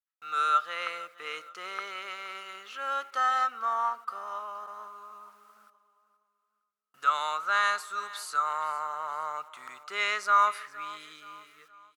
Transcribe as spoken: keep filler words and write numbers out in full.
Me répéter je t'aime encore. Dans un soupçon tu t'es enfui.